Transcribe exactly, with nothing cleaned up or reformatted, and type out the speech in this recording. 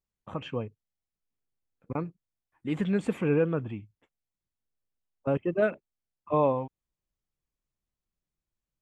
اخر شويه. تمام. لقيت اتنين صفر لريال مدريد. بعد كده اه